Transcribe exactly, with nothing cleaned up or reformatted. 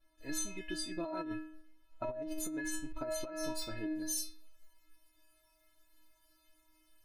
Essen gibt es überall, aber nicht zum besten Preis-Leistungs-Verhältnis.